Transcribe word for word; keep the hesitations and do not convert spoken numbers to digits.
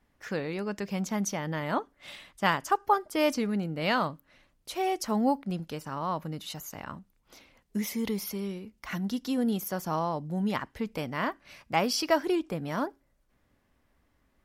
쿨, 이것도 괜찮지 않아요? 자, 첫 번째 질문인데요. 최정옥님께서 보내주셨어요. 으슬으슬 감기 기운이 있어서 몸이 아플 때나 날씨가 흐릴 때면